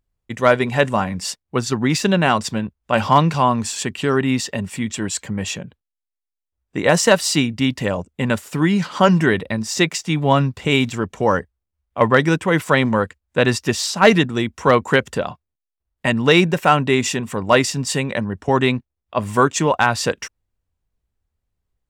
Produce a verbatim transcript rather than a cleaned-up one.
Driving headlines was the recent announcement by Hong Kong's Securities and Futures Commission. The S F C detailed in a three hundred sixty-one page report a regulatory framework that is decidedly pro-crypto and laid the foundation for licensing and reporting of virtual asset.